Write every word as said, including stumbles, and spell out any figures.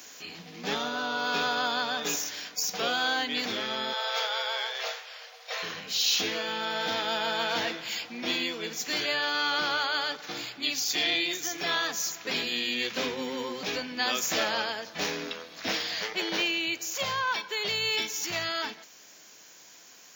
нас вспоминай, прощай, милый взгляд, не все из нас придут назад. Летят, летят